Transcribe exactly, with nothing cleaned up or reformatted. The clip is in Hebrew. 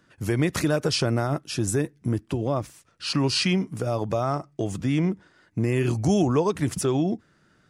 ומתחילת השנה, שזה מטורף, שלושים וארבעה עובדים נהרגו, לא רק נפצעו,